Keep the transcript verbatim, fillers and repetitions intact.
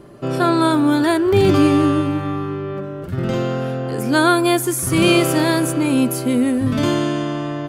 How long will I need you? As long as the seasons need to.